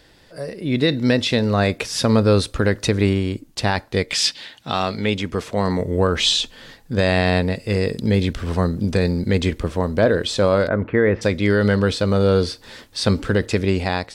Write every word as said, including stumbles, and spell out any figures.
Uh, you did mention like some of those productivity tactics uh, made you perform worse than it made you perform than made you perform better. So I'm curious, like, do you remember some of those, some productivity hacks